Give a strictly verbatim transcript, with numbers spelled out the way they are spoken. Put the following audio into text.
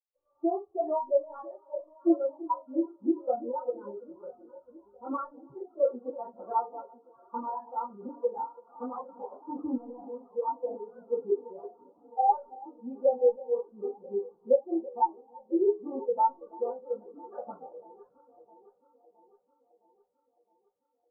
देश के लोग बेचारे कि वैसे अपनी भी बढ़िया बनाने की करते हमारी फिर से उनके साथ झगड़ा हुआ हमारा काम नहीं चला हमारी किसी मैंने दुआ करने को देख लिया और मीडिया में पोस्ट किए लेकिन तीस दिन के बाद खत्म हो गया